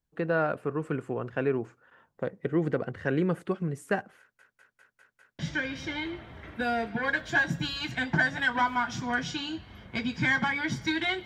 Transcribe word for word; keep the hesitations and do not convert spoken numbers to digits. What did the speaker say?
كده في الروف اللي فوق هنخليه روف. طيب الروف ده بقى نخليه مفتوح من السقف. The Board of Trustees and President Rahmat Shorshi, if you care about your students